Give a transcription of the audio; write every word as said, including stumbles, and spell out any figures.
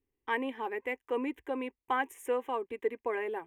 आनी हांवें तें कमीत कमी पांच स फावटीं तरी पळयलां.